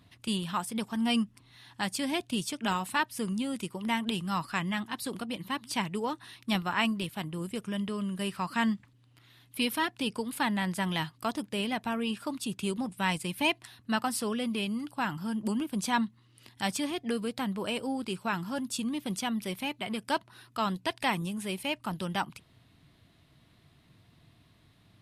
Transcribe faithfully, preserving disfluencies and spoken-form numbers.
thì họ sẽ được hoan nghênh. À, chưa hết thì trước đó Pháp dường như thì cũng đang để ngỏ khả năng áp dụng các biện pháp trả đũa nhằm vào Anh để phản đối việc London gây khó khăn. Phía Pháp thì cũng phàn nàn rằng là có thực tế là Paris không chỉ thiếu một vài giấy phép mà con số lên đến khoảng hơn bốn mươi phần trăm. À, chưa hết đối với toàn bộ e u thì khoảng hơn chín mươi phần trăm giấy phép đã được cấp, còn tất cả những giấy phép còn tồn đọng thì